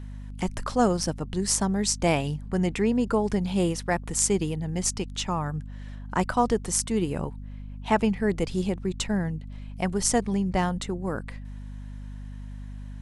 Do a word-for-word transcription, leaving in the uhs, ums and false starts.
At the close of a blue summer's day, when the dreamy golden haze wrapped the city in a mystic charm, I called at the studio, having heard that he had returned and was settling down to work.